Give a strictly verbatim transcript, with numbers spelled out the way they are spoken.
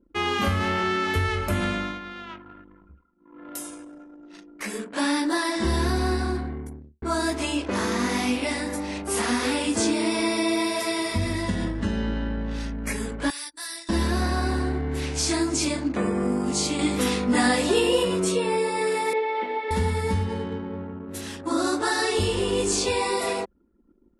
Goodbye, my love， 我的爱人，再见。Goodbye, my love， 相见不知哪一天，我把一切。